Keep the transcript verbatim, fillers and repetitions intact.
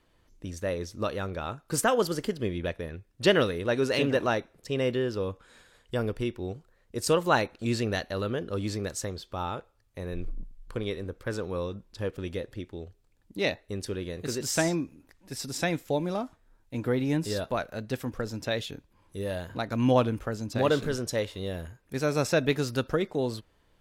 these days, a lot younger. Because Star Wars was a kids movie back then. Generally, like it was aimed Generally. at like teenagers or younger people. It's sort of like using that element or using that same spark and then putting it in the present world to hopefully get people yeah into it again. Because it's, it's the same. It's the same formula, ingredients, yeah. but a different presentation. Yeah, like a modern presentation. Modern presentation, yeah. Because as I said, because the prequels